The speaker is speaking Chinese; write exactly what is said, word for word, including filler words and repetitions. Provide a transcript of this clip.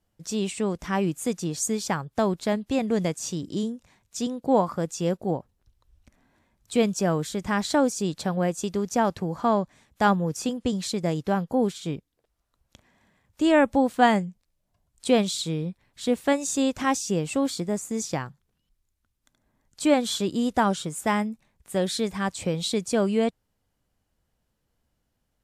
记述他与自己思想斗争辩论的起因、经过和结果。卷九是他受洗成为基督教徒后到母亲病逝的一段故事。第二部分，卷十是分析他写书时的思想。卷十一到十三则是他诠释旧约。